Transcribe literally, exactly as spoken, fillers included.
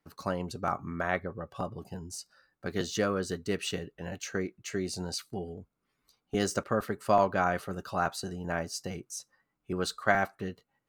of claims about MAGA Republicans because Joe is a dipshit and a tre- treasonous fool. He is the perfect fall guy for the collapse of the United States. He was crafted